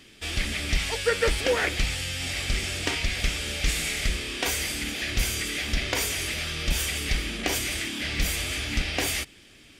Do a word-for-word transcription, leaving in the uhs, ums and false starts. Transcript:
Up in the swing!